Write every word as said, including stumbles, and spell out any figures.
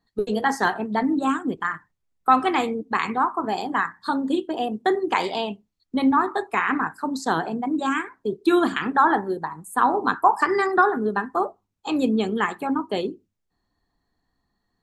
vì người ta sợ em đánh giá người ta. Còn cái này bạn đó có vẻ là thân thiết với em, tin cậy em, nên nói tất cả mà không sợ em đánh giá, thì chưa hẳn đó là người bạn xấu, mà có khả năng đó là người bạn tốt. Em nhìn nhận lại cho nó kỹ.